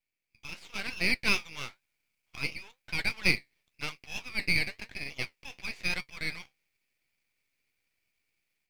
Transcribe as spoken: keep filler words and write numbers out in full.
Bus வர late ஆகுமா? ஐயோ கடவுளே, நான் போக வேண்டிய இடத்துக்கு எப்போ போய் சேர போறேனோ?